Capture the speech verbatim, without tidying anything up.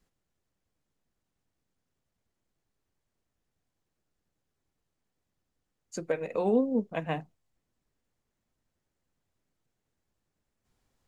Super, uh, ajá.